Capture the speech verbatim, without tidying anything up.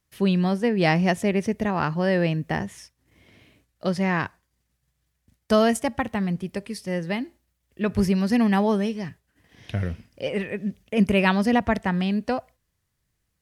fuimos de viaje a hacer ese trabajo de ventas. O sea, todo este apartamentito que ustedes ven, lo pusimos en una bodega. Claro. Eh, entregamos el apartamento